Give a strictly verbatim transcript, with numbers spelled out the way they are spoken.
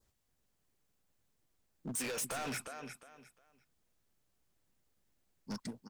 Desgastado?